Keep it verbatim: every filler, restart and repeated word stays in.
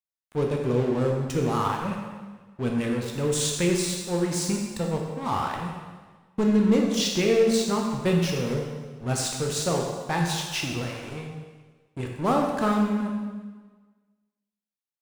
for the glowworm to lie, when there is no space for receipt of a fly, when the midge dares not venture, lest herself fast she lay. If love come,